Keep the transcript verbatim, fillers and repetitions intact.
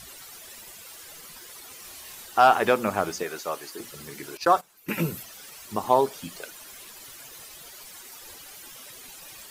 Uh, I don't know how to say this, obviously, so I'm going to give it a shot. Mahal Kita.